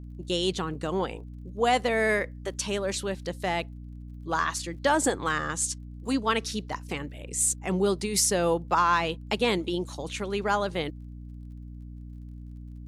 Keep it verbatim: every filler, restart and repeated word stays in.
gauge ongoing. Whether the Taylor Swift effect lasts or doesn't last, we want to keep that fan base. And we'll do so by, again, being culturally relevant.